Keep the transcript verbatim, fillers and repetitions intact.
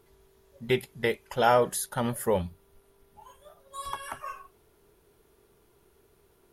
Did the clouds come from?